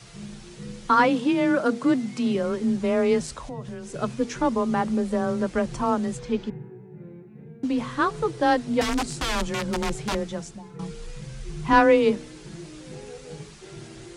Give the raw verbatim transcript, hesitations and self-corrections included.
I hear a good deal in various quarters of the trouble Mademoiselle Le Breton is taking. On behalf of that young soldier who was here just now, Harry...